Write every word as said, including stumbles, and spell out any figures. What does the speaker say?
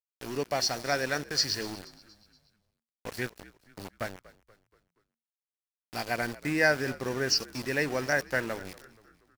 Europa saldrá adelante si se une. Por cierto, en España. La garantía del progreso y de la igualdad está en la unión.